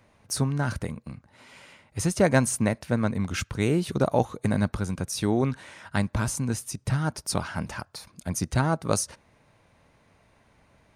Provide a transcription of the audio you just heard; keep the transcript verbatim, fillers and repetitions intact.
zum Nachdenken. Es ist ja ganz nett, wenn man im Gespräch oder auch in einer Präsentation ein passendes Zitat zur Hand hat. Ein Zitat, was